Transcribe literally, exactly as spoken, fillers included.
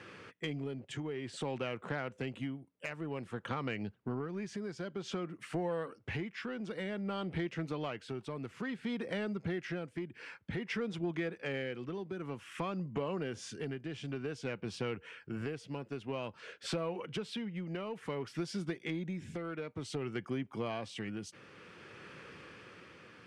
England to a sold-out crowd. Thank you, everyone, for coming. We're releasing this episode for patrons and non-patrons alike, so it's on the free feed and the Patreon feed. Patrons will get a little bit of a fun bonus in addition to this episode this month as well. So just so you know, folks, this is the eighty-third episode of the Gleep Glossary. This